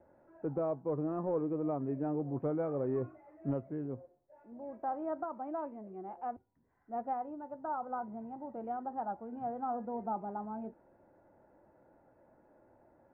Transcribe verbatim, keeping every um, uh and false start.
ਤੇ ਦਾ ਪੁੱਠੀਆਂ ਹੋਰ ਵੀ ਕਿਤੇ ਲਾਉਂਦੇ ਜਾਂ ਕੋਈ ਬੂਟਾ ਲਿਆ ਕੇ ਲਾਈਏ ਨਰਸਰੀ ਚੋਂ। ਬੂਟਾ ਵੀ ਆ ਦਾਬਾਂ ਹੀ ਲੱਗ ਜਾਂਦੀਆਂ ਨੇ। ਮੈਂ ਕਹਿ ਰਹੀ ਮੈਂ ਕਿ ਦਾਬ ਲੱਗ ਜਾਂਦੀਆਂ ਬੂਟੇ ਲਿਆਉਣ ਦਾ ਫਾਇਦਾ ਕੋਈ ਨਹੀਂ, ਇਹਦੇ ਨਾਲ ਦੋ ਦਾਬਾਂ ਲਾਵਾਂਗੇ।